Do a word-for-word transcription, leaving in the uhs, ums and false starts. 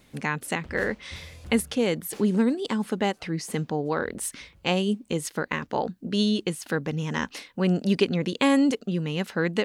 Gottsacker. As kids, we learn the alphabet through simple words. A is for apple. B is for banana. When you get near the end, you may have heard that